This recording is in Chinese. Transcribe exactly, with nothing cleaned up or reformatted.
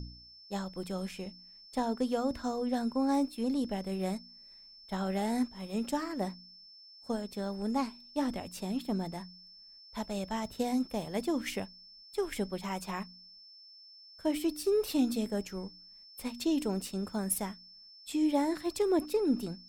要不就是找个由头让公安局里边的人找人把人抓了，或者无奈要点钱什么的，他北霸天给了就是就是不差钱。可是今天这个主在这种情况下居然还这么镇定，